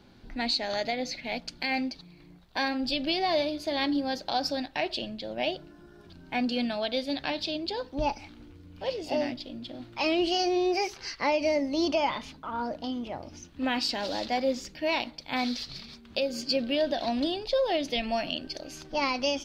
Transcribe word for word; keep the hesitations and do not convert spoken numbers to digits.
Mashallah, that is correct. And um, Jibril alayhi salam, he was also an archangel, right? And do you know what is an archangel? Yes. What is an uh, archangel? Angels are the leader of all angels. Mashallah, that is correct. And is Jibril the only angel, or is there more angels? Yeah, there's